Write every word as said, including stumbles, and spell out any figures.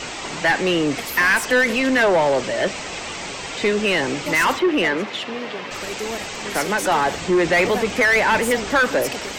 That means after you know all of this, to him, now to him, talking about God, who is able to carry out his purpose,